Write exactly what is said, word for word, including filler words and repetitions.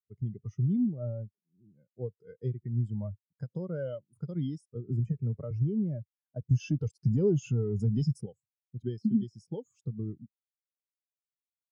книга «Пошумим» от Эрика Ньюзема, которая, в которой есть замечательное упражнение «Опиши то, что ты делаешь, за десять слов». У тебя есть всего десять слов, чтобы